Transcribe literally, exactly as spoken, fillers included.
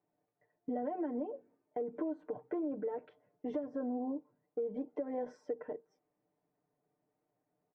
La même année, elle pose pour Penny Black, Jason Wu et Victoria's Secret.